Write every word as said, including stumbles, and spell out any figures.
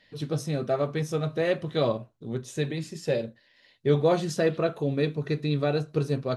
Tipo assim, eu tava pensando até, porque, ó, eu vou te ser bem sincero. Eu gosto de sair pra comer porque tem várias, por exemplo,